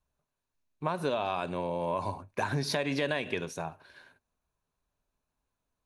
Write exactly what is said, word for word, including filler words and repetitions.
まずは、あの、断捨離じゃないけどさ、